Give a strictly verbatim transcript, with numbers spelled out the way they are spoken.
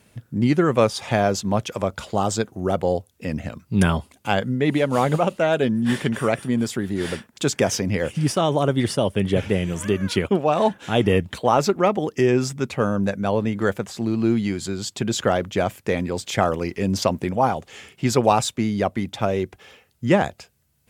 Neither of us has much of a closet rebel in him. No. Uh, maybe I'm wrong about that, and you can correct me in this review, but just guessing here. You saw a lot of yourself in Jeff Daniels, didn't you? Well, I did. Closet rebel is the term that Melanie Griffith's Lulu uses to describe Jeff Daniels' Charlie in Something Wild. He's a waspy, yuppie type, yet